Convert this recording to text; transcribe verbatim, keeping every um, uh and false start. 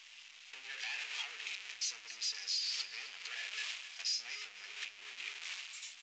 When you're at a party and somebody says banana bread, a sniper might be with you.